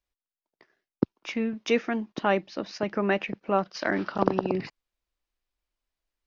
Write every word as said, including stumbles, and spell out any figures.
Two different types of psychometric plots are in common use.